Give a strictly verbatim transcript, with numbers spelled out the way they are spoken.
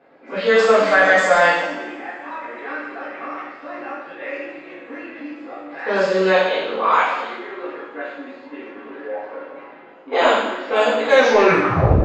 But here's them side by side. Because they're not getting live. Yeah, so I hope you guys want